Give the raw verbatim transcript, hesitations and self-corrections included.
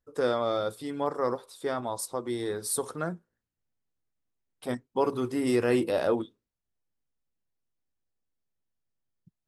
آه، في مرة رحت فيها مع أصحابي السخنة. كانت برضو دي رايقة قوي.